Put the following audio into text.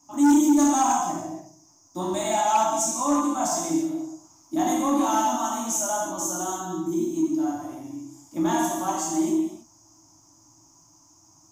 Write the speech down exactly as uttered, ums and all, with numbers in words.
अपनी ये चीज़ का हक है तो मेरे अलावा किसी और के पास चले जाओ। यानी को कि आदम अलैहिस्सलाम भी इनकार करेंगे कि मैं सिफारिश नहीं